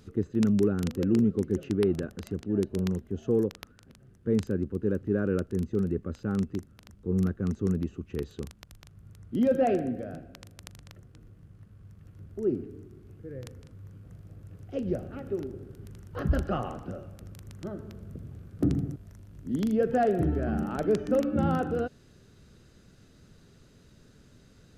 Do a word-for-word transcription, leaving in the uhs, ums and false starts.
L'orchestrina ambulante, l'unico che ci veda, sia pure con un occhio solo, pensa di poter attirare l'attenzione dei passanti con una canzone di successo. Io tenga! Ui! E già! A tu! Attaccata! Ah. Io tenga! A che sono nata!